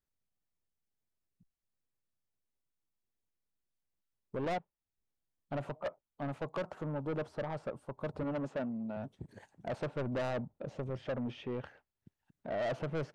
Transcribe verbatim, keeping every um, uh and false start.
والله انا فكرت انا فكرت في الموضوع ده بصراحه. س- فكرت ان انا مثلا اسافر دهب، اسافر شرم الشيخ، اسافر